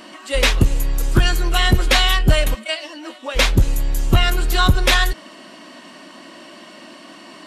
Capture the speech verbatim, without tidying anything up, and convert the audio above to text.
jail. The prison band was bad, they began to wait. Band was jumping down the